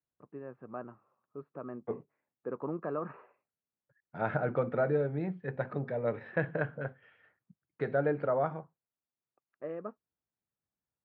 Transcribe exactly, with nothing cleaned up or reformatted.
Fin de semana, justamente, pero con un calor. Ah, al contrario de mí, estás con calor. ¿Qué tal el trabajo? Eh, va.